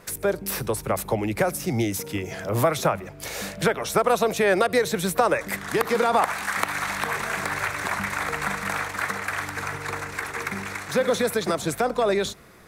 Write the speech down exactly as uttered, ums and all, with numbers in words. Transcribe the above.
ekspert do spraw komunikacji miejskiej w Warszawie. Grzegorz, zapraszam cię na pierwszy przystanek. Wielkie brawa! Grzegorz, jesteś na przystanku, ale jeszcze